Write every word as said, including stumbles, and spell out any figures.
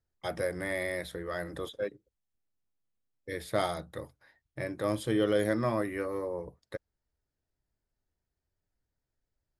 a tener eso, Iván. Entonces, exacto. Entonces yo le dije, no, yo